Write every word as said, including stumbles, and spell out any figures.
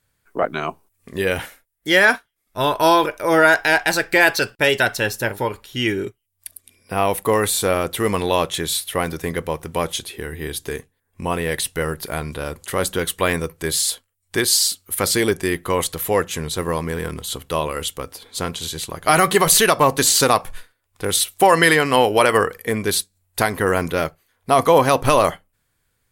right now. Yeah. Yeah. Or or, or uh, as a gadget beta tester for Q. Now, of course, uh, Truman Lodge is trying to think about the budget here. He is the money expert and uh, tries to explain that this this facility cost a fortune, several millions of dollars. But Sanchez is like, I don't give a shit about this setup. There's four million or whatever in this tanker, and uh, now go help Heller.